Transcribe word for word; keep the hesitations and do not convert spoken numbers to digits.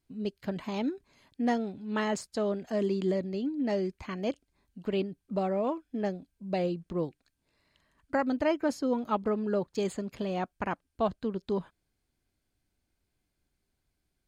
Mickenham និង Milestone Early Learning នៅ Thanet, Greenborough និង Baybrook រដ្ឋមន្ត្រីក្រសួងអប់រំលោក Jason Clare ប្រាប់ប៉ុស្តិ៍ទូរទស្សន៍